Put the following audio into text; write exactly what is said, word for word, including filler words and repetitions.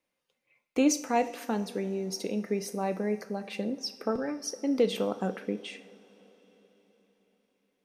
These private funds were used to increase library collections, programs, and digital outreach.